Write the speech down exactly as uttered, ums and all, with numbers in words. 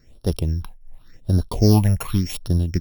thickened, and the cold increased in a